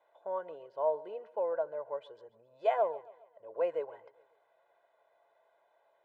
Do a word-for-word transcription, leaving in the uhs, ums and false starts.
Pawnees all leaned forward on their horses and yelled, and away they went.